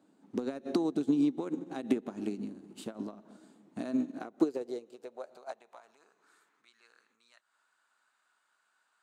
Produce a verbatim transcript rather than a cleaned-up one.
Beratur tu sendiri pun ada pahalanya, insya-Allah. Dan apa saja yang kita buat tu ada pahala.